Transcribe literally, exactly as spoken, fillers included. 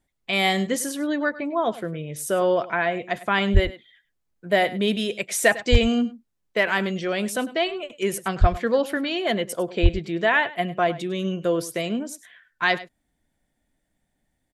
And this is really working well for me. So I, I find that that maybe accepting that I'm enjoying something is uncomfortable for me, and it's okay to do that. And by doing those things, I've